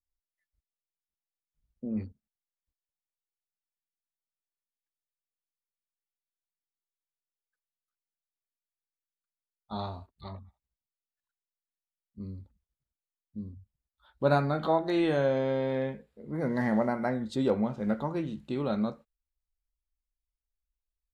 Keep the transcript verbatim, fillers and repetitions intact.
Ừm. Ờ, ờ. Ừm, ừm. Bên anh nó có cái ờ, cái ngân hàng bên anh đang sử dụng á thì nó có cái gì kiểu là nó